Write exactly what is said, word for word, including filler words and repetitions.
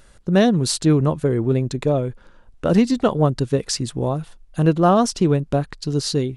The man was still not very willing to go, but he did not want to vex his wife, and at last he went back to the sea.